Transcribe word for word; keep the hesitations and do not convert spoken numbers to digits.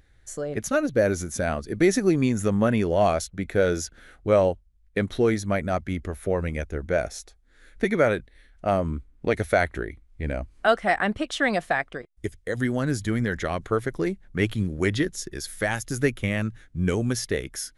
It's not as bad as it sounds. It basically means the money lost because, well, employees might not be performing at their best. Think about it um, like a factory, you know. Okay, I'm picturing a factory. If everyone is doing their job perfectly, making widgets as fast as they can, no mistakes,